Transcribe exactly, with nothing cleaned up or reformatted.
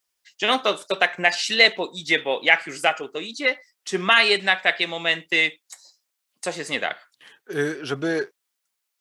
Czy on to, to tak na ślepo idzie, bo jak już zaczął, to idzie, czy ma jednak takie momenty, coś jest nie tak? Żeby